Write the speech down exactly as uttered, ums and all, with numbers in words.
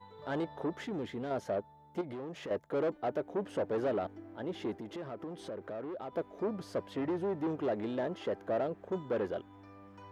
आनी खूबशीं मशिनां आसात ती घेवन शेत करप आतां खूब सोंपें जालां आनी शेतीचे हातूंत सरकारूय आतां खूब सबसिडीजूय दिवंक लागिल्ल्यान शेतकारांक खूब बरें जालां.